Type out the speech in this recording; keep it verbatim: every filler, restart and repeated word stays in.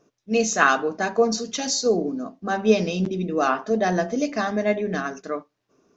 Ne sabota con successo uno, ma viene individuato dalla telecamera di un altro.